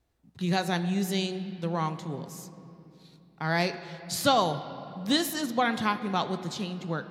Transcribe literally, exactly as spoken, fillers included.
because I'm using the wrong tools. All right? So this is what I'm talking about with the change work